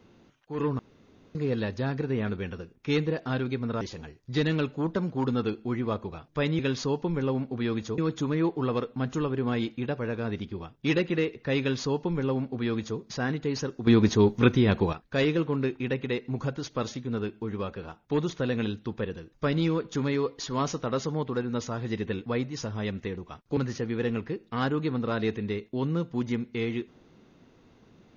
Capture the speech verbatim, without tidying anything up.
Corona യല്ല ജാഗ്രതയാണ് വേണ്ടത്. കേന്ദ്ര ആരോഗ്യ മന്ത്രാലയങ്ങൾ ജനങ്ങൾ കൂട്ടം കൂടുന്നത് ഒഴിവാക്കുക. പനികൾ സോപ്പും വെള്ളവും ഉപയോഗിച്ചോ ചുമയോ ഉള്ളവർ മറ്റുള്ളവരുമായി ഇടപഴകാതിരിക്കുക. ഇടയ്ക്കിടെ കൈകൾ സോപ്പും വെള്ളവും ഉപയോഗിച്ചോ സാനിറ്റൈസർ ഉപയോഗിച്ചോ വൃത്തിയാക്കുക. കൈകൾ കൊണ്ട് ഇടയ്ക്കിടെ മുഖത്ത് സ്പർശിക്കുന്നത് ഒഴിവാക്കുക. പൊതുസ്ഥലങ്ങളിൽ തുപ്പരുത്. പനിയോ ചുമയോ ശ്വാസതടസ്സമോ തുടരുന്ന സാഹചര്യത്തിൽ വൈദ്യസഹായം തേടുക. സംബന്ധിച്ച വിവരങ്ങൾക്ക് ആരോഗ്യ മന്ത്രാലയത്തിന്റെ ഒന്ന് പൂജ്യം ഏഴ്